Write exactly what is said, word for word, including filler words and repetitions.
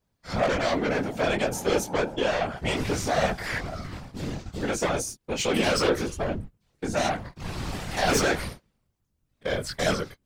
I don't know, I'm gonna defend against this, but yeah, I mean, Kazak. I'm gonna say special Kazak this time. Kazak. Kazak. Yeah, it's Kazak.